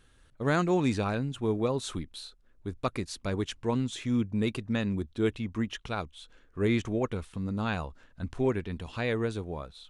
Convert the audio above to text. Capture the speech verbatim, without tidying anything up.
Around all these islands were well sweeps, with buckets by which bronze-hued naked men with dirty breech clouts raised water from the Nile and poured it into higher reservoirs.